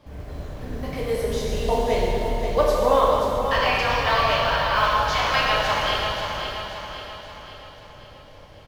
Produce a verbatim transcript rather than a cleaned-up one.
The mechanism should be open. What's wrong? I don't know, Ava. I'll check my notes on it.